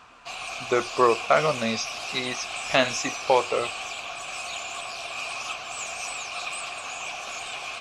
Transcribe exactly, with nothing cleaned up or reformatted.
The protagonist is Pansy Potter.